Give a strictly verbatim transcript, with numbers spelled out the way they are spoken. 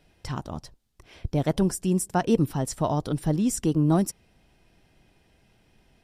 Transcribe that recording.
Tatort. Der Rettungsdienst war ebenfalls vor Ort und verließ gegen neunzehn